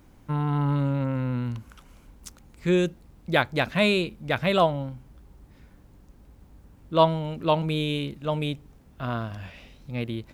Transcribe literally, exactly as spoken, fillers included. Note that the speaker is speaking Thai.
อืมคืออยากอยากให้อยากให้ลองลองลองมีลองมีอ่ายังไงดี